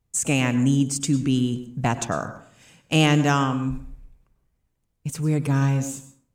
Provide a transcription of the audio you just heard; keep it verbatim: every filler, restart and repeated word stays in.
scan needs to be better. And um, it's weird, guys.